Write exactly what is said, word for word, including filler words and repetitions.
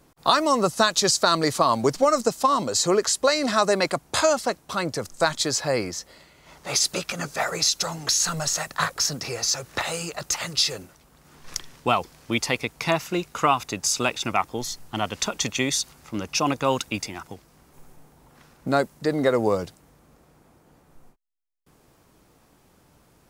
I'm on the Thatcher's family farm with one of the farmers who'll explain how they make a perfect pint of Thatcher's Haze. They speak in a very strong Somerset accent here, so pay attention. Well, we take a carefully crafted selection of apples and add a touch of juice from the Jonagold eating apple. Nope, didn't get a word.